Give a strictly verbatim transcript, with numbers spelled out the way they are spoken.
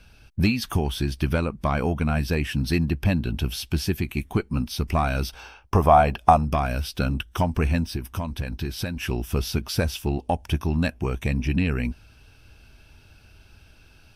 These courses, developed by organizations independent of specific equipment suppliers, provide unbiased and comprehensive content essential for successful optical network engineering.